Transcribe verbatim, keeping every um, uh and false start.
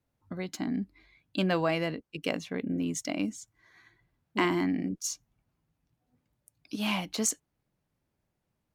written in the way that it gets written these days. And yeah, just